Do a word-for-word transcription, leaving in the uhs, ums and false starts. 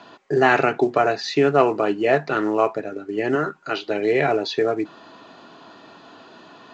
La recuperació del ballet en l'Òpera de Viena es degué a la seva victòria.